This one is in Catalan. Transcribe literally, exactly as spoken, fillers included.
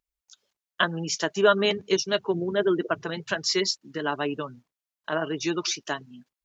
Administrativament és una comuna del departament francès de l'Avairon, a la regió d'Occitània.